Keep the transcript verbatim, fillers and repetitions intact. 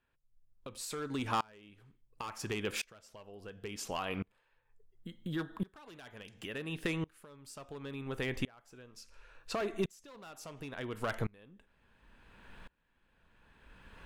absurdly high oxidative stress levels at baseline, you're, you're probably not going to get anything from supplementing with antioxidants. So I, it's still not something I would recommend.